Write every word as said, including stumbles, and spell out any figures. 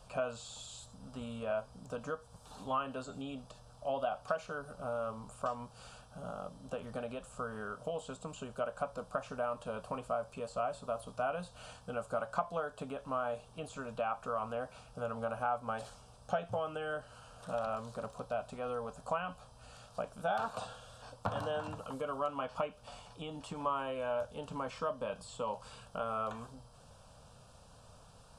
because the uh, the drip line doesn't need all that pressure um, from uh, that you're going to get for your whole system, so you've got to cut the pressure down to twenty-five P S I, so that's what that is. Then I've got a coupler to get my insert adapter on there, and then I'm going to have my pipe on there. uh, I'm going to put that together with a clamp like that, and then I'm going to run my pipe into my uh, into my shrub beds. So um,